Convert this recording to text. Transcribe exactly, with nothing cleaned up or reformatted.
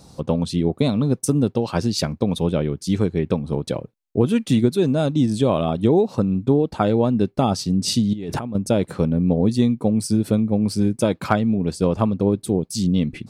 东西，我跟你讲，那个真的都还是想动手脚，有机会可以动手脚的。我就举个最简单的例子就好啦，有很多台湾的大型企业，他们在可能某一间公司分公司在开幕的时候，他们都会做纪念品。